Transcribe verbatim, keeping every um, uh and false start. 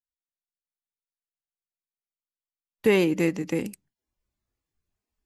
对对对对。